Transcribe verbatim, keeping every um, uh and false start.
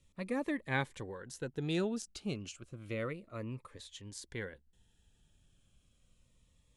I gathered afterwards that the meal was tinged with a very unchristian spirit.